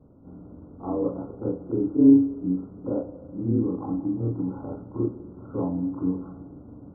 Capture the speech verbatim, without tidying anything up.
Our expectation is that we will continue to have good, strong growth.